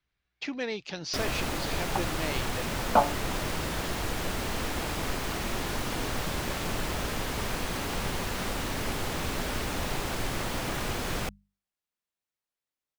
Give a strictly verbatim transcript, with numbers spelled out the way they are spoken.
Too many concessions have been made.